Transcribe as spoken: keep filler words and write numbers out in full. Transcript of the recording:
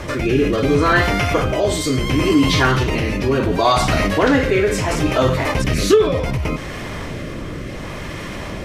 creative level design, but also some really challenging and enjoyable boss fights. One of my favorites has to be Okax.